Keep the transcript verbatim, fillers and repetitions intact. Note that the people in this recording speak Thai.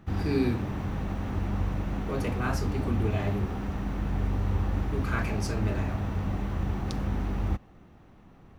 คือโปรเจกต์ล่าสุดที่คุณดูแลอยู่ลูกค้าแคนเซิลไปแล้ว